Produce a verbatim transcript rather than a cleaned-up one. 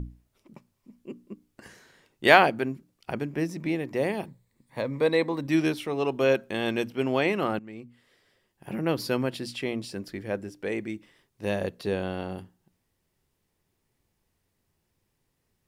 Yeah, I've been I've been busy being a dad. Haven't been able to do this for a little bit, and it's been weighing on me. I don't know, so much has changed since we've had this baby that uh,